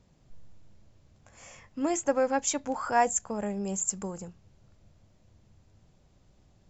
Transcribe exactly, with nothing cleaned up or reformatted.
мы с тобой вообще бухать скоро вместе будем